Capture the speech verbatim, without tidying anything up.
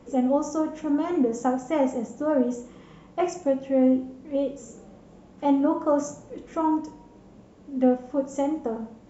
and also tremendous success as tourists, expatriates and locals thronged the food centre.